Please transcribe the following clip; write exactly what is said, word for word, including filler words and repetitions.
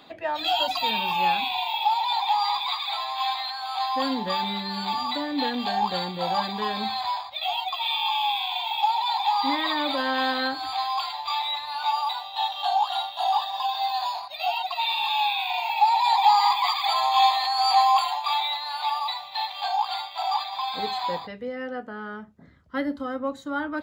Hep yanlış basıyoruz ya. Dın dın dın dın dın dın dın dın. Merhaba. Üç tepe bir arada. Hadi toy box'u ver bak.